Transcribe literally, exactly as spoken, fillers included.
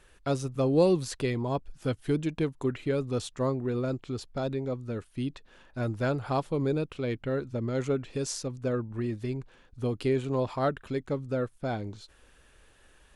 As the wolves came up, the fugitive could hear the strong, relentless padding of their feet, and then half a minute later the measured hiss of their breathing, the occasional hard click of their fangs.